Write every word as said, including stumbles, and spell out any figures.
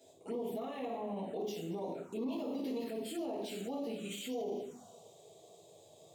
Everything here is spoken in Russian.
ну, знаем очень много. И мне как будто не хватило чего-то еще